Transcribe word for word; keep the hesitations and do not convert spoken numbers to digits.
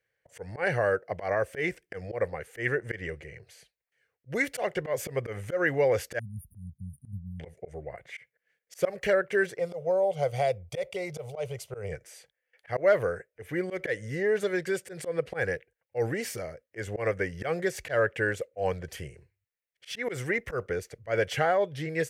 from my heart about our faith and one of my favorite video games. We've talked about some of the very well-established of Overwatch. Some characters in the world have had decades of life experience. However, if we look at years of existence on the planet, Orisa is one of the youngest characters on the team. She was repurposed by the child genius